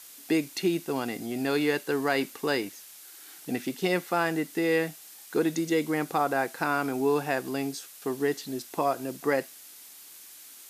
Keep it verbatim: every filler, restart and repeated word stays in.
big teeth on it, and you know you're at the right place. And if you can't find it there, go to D J Grandpa dot com and we'll have links for Rich and his partner Brett